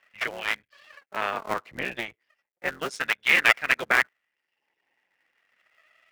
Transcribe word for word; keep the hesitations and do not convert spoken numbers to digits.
join uh, our community. And listen, again, I kind of go back